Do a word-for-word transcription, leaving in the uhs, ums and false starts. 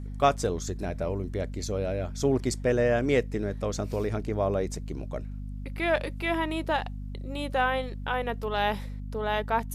katsellut sit näitä olympiakisoja ja sulkispelejä ja miettinyt, että olisihan tuolla ihan kiva olla itsekin mukana? Ky- kyllähän niitä, niitä aina, aina tulee, tulee